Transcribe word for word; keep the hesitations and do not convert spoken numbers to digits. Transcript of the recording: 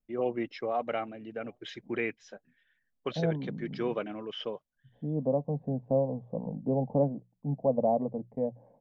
Jovic o Abraham gli danno più sicurezza, forse perché è più Ehm, giovane, non lo so. sì, però con Senseo non so, non- devo ancora inquadrarlo perché